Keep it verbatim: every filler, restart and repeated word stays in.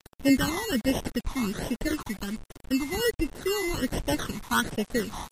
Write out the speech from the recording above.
In Diana dished the crumbs, she tasted them, and before I could feel her expression cross her face,